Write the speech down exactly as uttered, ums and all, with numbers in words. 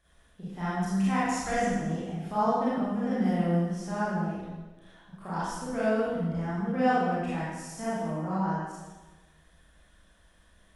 He found some tracks presently and followed them over the meadow in the starlight, across the road and down the railroad tracks several rods.